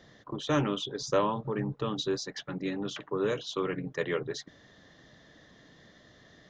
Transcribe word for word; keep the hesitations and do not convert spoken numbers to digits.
Cusanos estaban por entonces expandiendo su poder sobre el interior de Siria.